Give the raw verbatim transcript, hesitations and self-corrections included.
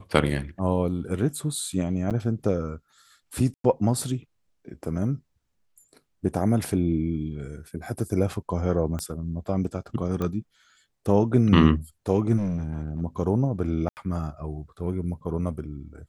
اكتر يعني. اه ال- الريد صوص، يعني عارف انت، في طبق مصري، تمام، بيتعمل في ال... في الحتت اللي هي في القاهرة مثلا، المطاعم بتاعت القاهرة دي، طواجن امم طواجن مكرونة باللحمة، أو طواجن مكرونة